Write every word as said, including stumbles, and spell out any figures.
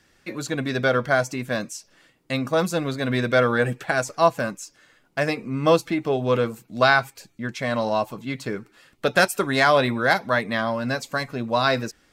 It was going to be the better pass defense, and Clemson was going to be the better ready pass offense, I think most people would have laughed your channel off of YouTube. But that's the reality we're at right now, and that's frankly why this